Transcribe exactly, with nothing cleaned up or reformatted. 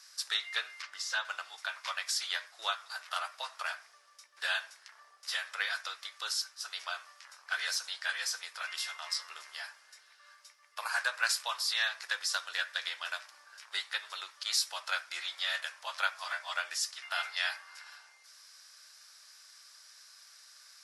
Speken bisa menemukan koneksi yang kuat antara potret dan genre atau tipe seniman karya seni-karya seni tradisional sebelumnya. Terhadap responsnya, kita bisa melihat bagaimana Bacon melukis potret dirinya dan potret orang-orang di sekitarnya